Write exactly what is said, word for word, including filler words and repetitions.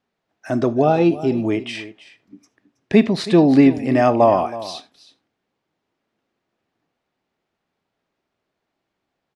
and the way in which people still live in our lives.